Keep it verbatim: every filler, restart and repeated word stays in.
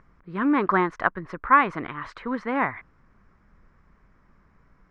The young man glanced up in surprise and asked who was there.